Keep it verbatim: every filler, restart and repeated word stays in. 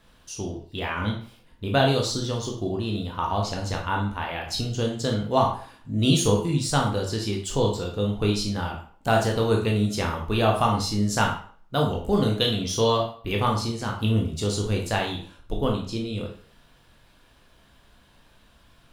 属羊。礼拜六师兄是鼓励你好好想想安排啊，青春正旺，你所遇上的这些挫折跟灰心啊，大家都会跟你讲不要放心上。那我不能跟你说别放心上，因为你就是会在意。不过你今天有